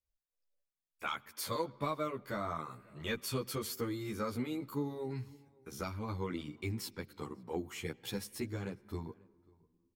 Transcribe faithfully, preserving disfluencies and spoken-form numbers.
Tak co, Pavelka, něco, co stojí za zmínku? Zahlaholí inspektor Bouše přes cigaretu